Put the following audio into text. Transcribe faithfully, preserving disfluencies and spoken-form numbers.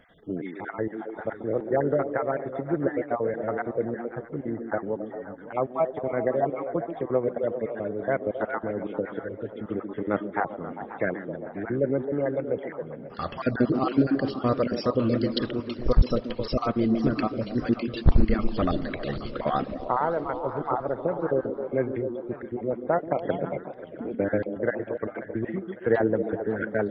የአንዱ አካባቢ ችግር ላይታወቅ እንደሚያሳስብ የሚታወቅ አዋጭው ነገር ያለው ቁጭ ብሎ በጠረጴዛ ዙሪያ በሰላማዊ ሰዎች ችግሮችን መፍታት ነው ይቻላል። ለምን ያለበት አቶ አደም ዓለም አቀፍ ማህበረሰብ ለግጭቶች ትኩረት ሰጥቶ ሰላም የሚመጣበት መንገድ እንዲያፈላልግ ጠይቀዋል። ዓለም አቀፍ ማህበረሰብ ለዚህ ችግር መፍታት አለበት። በትግራይ ጦርነት ጊዜ ስር ያለበት